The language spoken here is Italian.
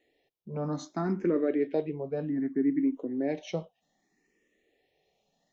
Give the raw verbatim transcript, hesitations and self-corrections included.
Nonostante la varietà di modelli reperibili in commercio,